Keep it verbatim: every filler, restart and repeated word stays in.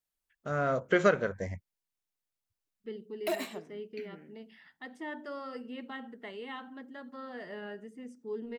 अ, prefer करते हैं। बिल्कुल, ये बात तो सही कही आपने। अच्छा तो ये बात बताइए आप मतलब अ, जैसे स्कूल में